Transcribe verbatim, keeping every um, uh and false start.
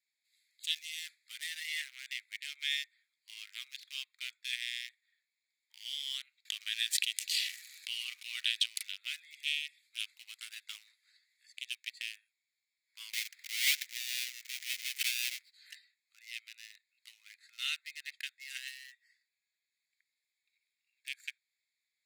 चलिए बने रहिए हमारी वीडियो में और हम इसको अब करते हैं ऑन। तो मैंने इसकी पावर कॉर्ड है जो लगा ली है, मैं आपको बता देता हूँ इसकी जो पीछे पावर कॉर्ड है और ये मैंने दो एक्सएलआर भी कनेक्ट कर दिया है, देख सकते